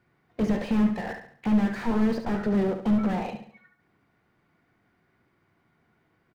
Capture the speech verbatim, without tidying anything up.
is a panther, and their colors are blue and gray.